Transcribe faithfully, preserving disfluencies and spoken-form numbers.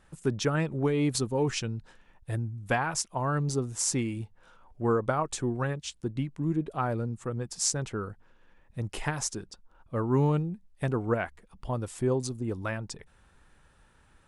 The giant waves of ocean and vast arms of the sea were about to wrench the deep-rooted island from its center and cast it, a ruin and a wreck, upon the fields of the Atlantic.